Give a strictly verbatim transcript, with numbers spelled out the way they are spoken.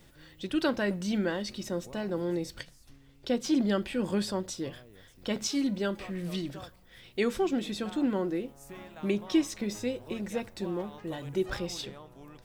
J'ai tout un tas d'images qui s'installent dans mon esprit. Qu'a-t-il bien pu ressentir ? Qu'a-t-il bien pu vivre ? Et au fond, je me suis surtout demandé, mais qu'est-ce que c'est exactement la dépression ?